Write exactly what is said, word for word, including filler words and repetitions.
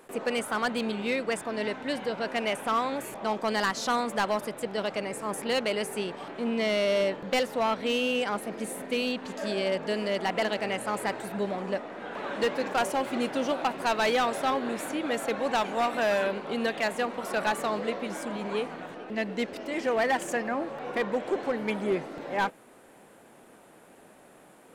C'est pas nécessairement des milieux où est-ce qu'on a le plus de reconnaissance. Donc, on a la chance d'avoir ce type de reconnaissance-là. Bien là, c'est une euh, belle soirée en simplicité puis qui euh, donne de la belle reconnaissance à tout ce beau monde-là. De toute façon, on finit toujours par travailler ensemble aussi, mais c'est beau d'avoir euh, une occasion pour se rassembler puis le souligner. Notre député Joël Arsenault fait beaucoup pour le milieu. Et